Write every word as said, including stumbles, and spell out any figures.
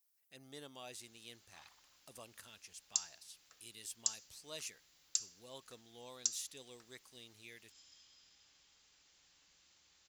and minimizing the impact of unconscious bias. It is my pleasure to welcome Lauren Stiller Rickling here to